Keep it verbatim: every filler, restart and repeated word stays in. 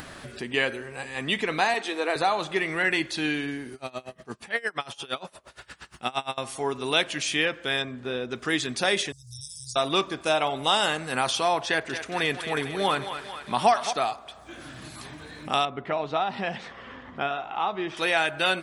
together. And, and you can imagine that as I was getting ready to uh, prepare myself uh, for the lectureship and the, the presentation, I looked at that online and I saw chapters twenty and twenty-one. My heart stopped uh, because I had, uh, obviously I had done